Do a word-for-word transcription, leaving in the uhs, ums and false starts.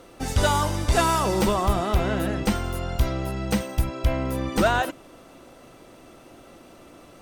Stone Cowboy.